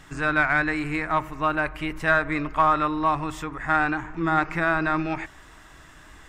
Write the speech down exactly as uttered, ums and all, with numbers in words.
أنزل عليه أفضل كتاب. قال الله سبحانه: ما كان محمد